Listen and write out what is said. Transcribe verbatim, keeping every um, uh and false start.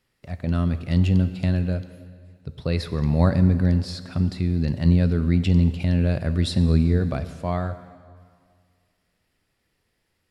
the economic engine of Canada, the place where more immigrants come to than any other region in Canada every single year by far.